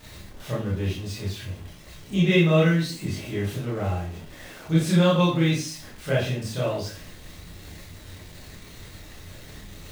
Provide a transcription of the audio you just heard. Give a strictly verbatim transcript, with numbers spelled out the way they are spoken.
from Revisionist History. eBay Motors is here for the ride. With some elbow grease, fresh installs,